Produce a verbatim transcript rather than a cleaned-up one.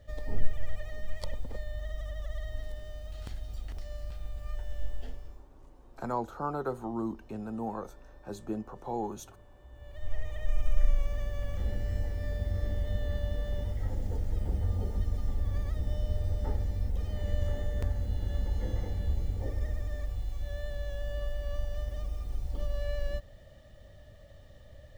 An alternative route in the north has been proposed.